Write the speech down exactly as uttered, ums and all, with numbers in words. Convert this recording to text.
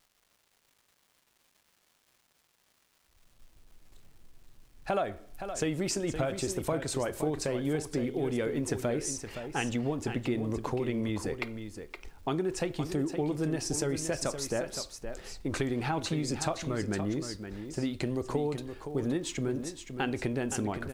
Hello. Hello. So you've recently so purchased you've recently the Focusrite Forte U S B audio interface, interface and you want to begin want recording, to begin music. recording music. I'm going to take you through all of the necessary setup steps, steps, including how to use the touch mode menus so that you can record with an instrument and a condenser microphone.